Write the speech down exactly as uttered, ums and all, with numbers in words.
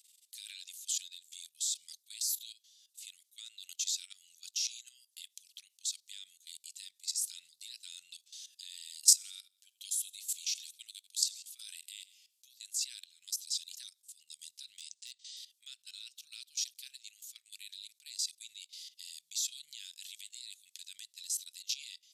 bloccare la diffusione del virus, ma questo fino a quando non ci sarà un vaccino, e purtroppo sappiamo che i tempi si stanno dilatando, eh, sarà piuttosto difficile. Quello che possiamo fare è potenziare la nostra sanità fondamentalmente, ma dall'altro lato cercare di non far morire le imprese, quindi eh, bisogna rivedere completamente le strategie